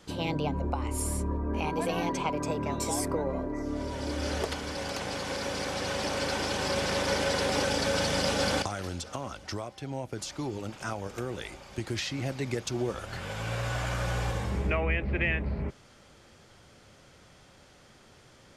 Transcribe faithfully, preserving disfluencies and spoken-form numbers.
candy on the bus, and his aunt had to take him to school. Iron's aunt dropped him off at school an hour early because she had to get to work. No incidents.